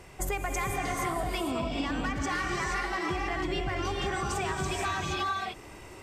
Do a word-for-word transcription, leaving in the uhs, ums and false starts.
से पचास सदस्य होते हैं। नंबर चार लकड़बग्घे पृथ्वी पर मुख्य रूप से अफ्रीका